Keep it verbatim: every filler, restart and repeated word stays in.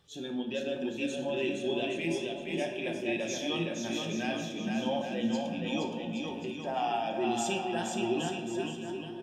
En el Mundial de Atletismo de Budapest, era que la Federación Nacional no le envió esta velocista